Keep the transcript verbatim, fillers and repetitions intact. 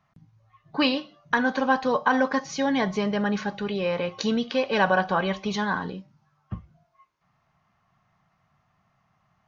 Qui hanno trovato allocazione aziende manifatturiere, chimiche e laboratori artigianali.